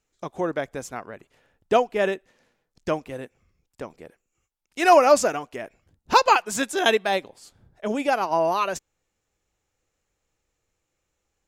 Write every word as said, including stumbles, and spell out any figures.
a quarterback that's not ready. Don't get it. Don't get it. Don't get it. You know what else I don't get? How about the Cincinnati Bengals? And we got a lot of